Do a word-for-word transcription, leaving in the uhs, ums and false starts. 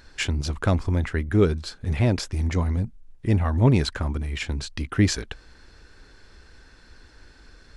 of complementary goods enhance the enjoyment, inharmonious combinations decrease it.